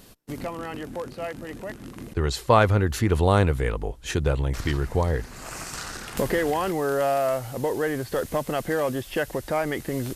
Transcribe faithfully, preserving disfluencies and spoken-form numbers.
Be coming around your port side pretty quick. There is five hundred feet of line available, should that length be required. Okay, Juan, we're uh, about ready to start pumping up here. I'll just check with Ty, make things